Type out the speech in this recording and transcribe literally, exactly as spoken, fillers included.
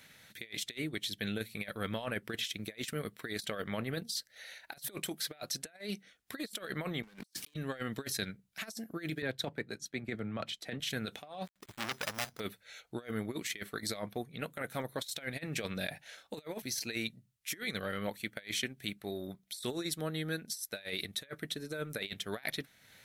PhD, which has been looking at Romano-British engagement with prehistoric monuments. As Phil talks about today, prehistoric monuments in Roman Britain hasn't really been a topic that's been given much attention in the past. If you look at a map of Roman Wiltshire, for example, you're not going to come across Stonehenge on there. Although obviously, during the Roman occupation, people saw these monuments, they interpreted them, they interacted